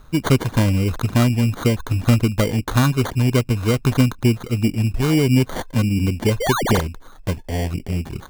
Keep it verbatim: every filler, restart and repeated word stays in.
It took a farmer to find oneself confronted by a Congress made up of representatives of the imperial myths and the majestic dead of all the ages.